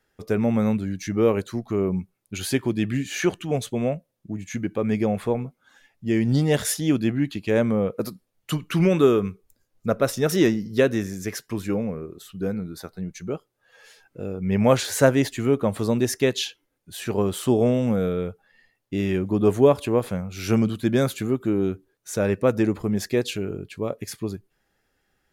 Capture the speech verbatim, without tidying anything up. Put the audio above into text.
tellement maintenant de youtubeurs et tout que je sais qu'au début, surtout en ce moment où YouTube est pas méga en forme, il y a une inertie au début qui est quand même... Euh, tout, tout le monde euh, n'a pas cette inertie. Il y a des explosions euh, soudaines de certains youtubeurs. Euh, mais moi, je savais, si tu veux, qu'en faisant des sketchs sur euh, Sauron euh, et God of War, tu vois, je me doutais bien, si tu veux, que ça allait pas, dès le premier sketch, euh, tu vois, exploser.